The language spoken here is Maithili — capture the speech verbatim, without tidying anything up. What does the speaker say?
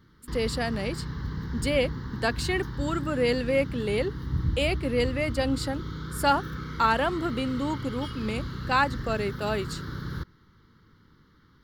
स्टेशन अछि जे दक्षिण पूर्व रेलवेक लेल एक रेलवे जंक्शन सह आरम्भ बिन्दुक रूपमे काज करैत अछि।